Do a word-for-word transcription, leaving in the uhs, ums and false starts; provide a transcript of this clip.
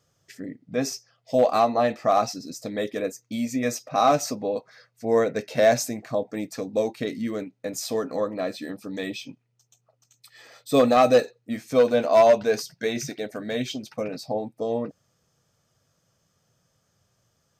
This whole online process is to make it as easy as possible for the casting company to locate you and, and sort and organize your information. So now that you've filled in all this basic information, put in his home phone,